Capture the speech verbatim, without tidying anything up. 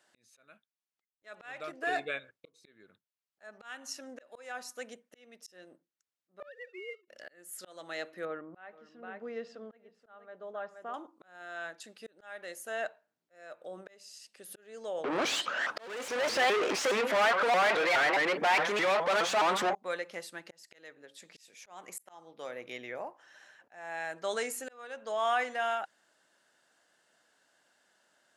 insana. Ya belki Ondan de ben çok seviyorum. Ben şimdi o yaşta gittiğim için böyle bir sıralama yapıyorum. Belki şimdi belki bu yaşımda gitsem ve dolaşsam e, çünkü neredeyse on beş küsur yıl olmuş. Dolayısıyla şey, şeyin farkı vardır yani. Hani belki New York bana şu an çok böyle keşmekeş gelebilir. Çünkü şu an İstanbul'da öyle geliyor. Dolayısıyla böyle doğayla